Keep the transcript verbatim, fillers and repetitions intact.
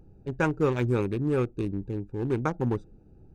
Anh tăng cường ảnh hưởng đến nhiều tỉnh thành phố miền Bắc và một